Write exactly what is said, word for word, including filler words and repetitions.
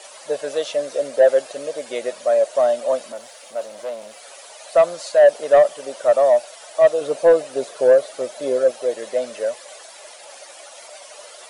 The physicians endeavored to mitigate it by applying ointment, but in vain. Some said it ought to be cut off, others opposed this course for fear of greater danger.